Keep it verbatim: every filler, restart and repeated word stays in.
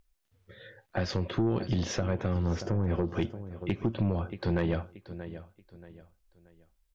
À son tour, il s'arrêta un instant et reprit: — Écoute-moi, Tonaïa.